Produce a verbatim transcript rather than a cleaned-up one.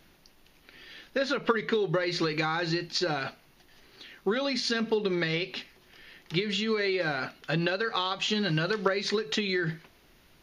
This is a pretty cool bracelet, guys. It's uh, really simple to make. Gives you a uh, another option, another bracelet to your